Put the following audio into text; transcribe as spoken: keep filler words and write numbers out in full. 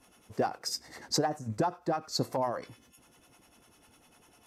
ducks. So that's Duck Duck Safari.